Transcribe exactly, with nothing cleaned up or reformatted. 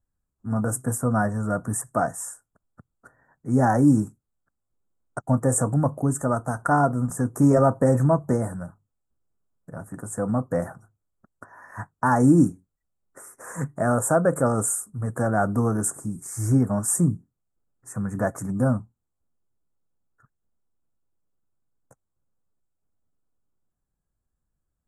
uma das personagens lá principais. E aí acontece alguma coisa que ela é atacada, não sei o que, e ela perde uma perna. Ela fica sem uma perna. Aí, ela sabe aquelas metralhadoras que giram assim? Chama de gatilho gun?